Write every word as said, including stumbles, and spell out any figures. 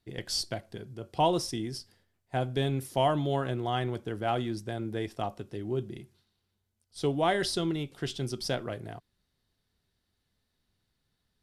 expected. The policies have been far more in line with their values than they thought that they would be. So why are so many Christians upset right now?